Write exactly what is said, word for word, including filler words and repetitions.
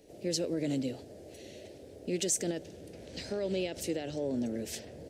Here's what we're gonna do. You're just gonna hurl me up through that hole in the roof.